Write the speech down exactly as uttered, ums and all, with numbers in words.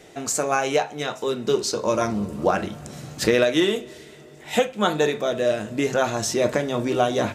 yang selayaknya untuk seorang wali. Sekali lagi, hikmah daripada dirahasiakannya wilayah